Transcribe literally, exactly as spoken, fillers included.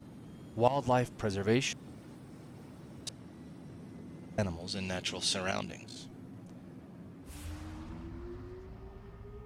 wildlife preservation, animals in natural surroundings.